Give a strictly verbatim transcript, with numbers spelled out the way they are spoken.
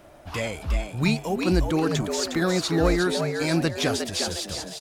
day. We open the door to experienced lawyers and the justice system.